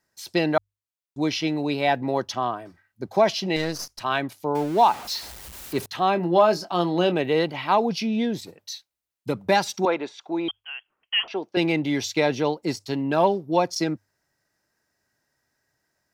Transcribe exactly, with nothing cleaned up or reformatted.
spend wishing we had more time. The question is, time for what? If time was unlimited, how would you use it? The best way to squeeze a special thing into your schedule is to know what's important.